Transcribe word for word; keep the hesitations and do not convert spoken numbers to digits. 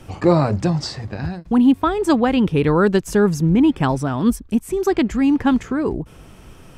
God, don't say that. When he finds a wedding caterer that serves mini calzones, it seems like a dream come true.